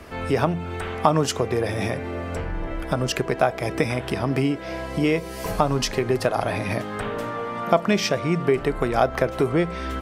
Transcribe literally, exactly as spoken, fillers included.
ये हम अनुज को दे रहे हैं। अनुज के पिता कहते हैं कि हम भी ये अनुज के लिए चला रहे हैं। अपने शहीद बेटे को याद करते हुए